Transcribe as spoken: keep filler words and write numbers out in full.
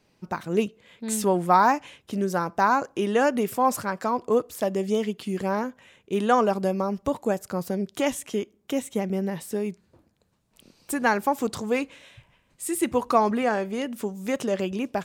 parler, mm. qui soit ouvert, qui nous en parle. Et là, des fois, on se rend compte, oups, ça devient récurrent. Et là, on leur demande pourquoi tu consommes, qu'est-ce qui, qu'est-ce qui amène à ça. Tu sais, dans le fond, il faut trouver... Si c'est pour combler un vide, il faut vite le régler parce